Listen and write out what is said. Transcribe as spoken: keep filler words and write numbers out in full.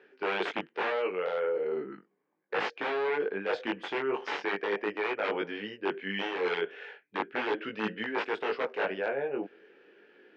Tu es un sculpteur. Euh, est-ce que la sculpture s'est intégrée dans votre vie depuis, euh, depuis le tout début? Est-ce que c'est un choix de carrière? Ou...